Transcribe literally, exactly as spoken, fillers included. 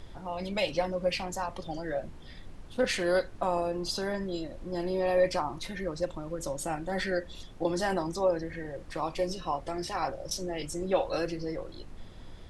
然后你每一站都会上下不同的人。确实，呃，随着你年龄越来越长，确实有些朋友会走散，但是我们现在能做的就是主要珍惜好当下的，现在已经有了的这些友谊。